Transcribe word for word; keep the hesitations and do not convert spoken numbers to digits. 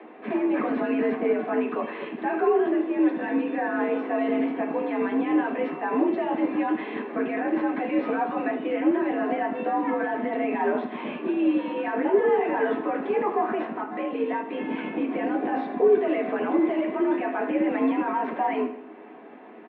Con sonido estereofónico. Tal como nos decía nuestra amiga Isabel en esta cuña, mañana presta mucha atención porque Radio San Feliu se va a convertir en una verdadera tómbola de regalos. Y hablando de regalos, ¿por qué no coges papel y lápiz y te anotas un teléfono? Un teléfono que a partir de mañana va a estar en